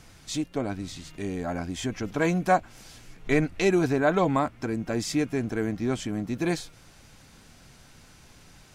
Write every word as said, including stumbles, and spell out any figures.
insisto, a las, eh, a las dieciocho treinta, en Héroes de la Loma, treinta y siete entre veintidós y veintitrés.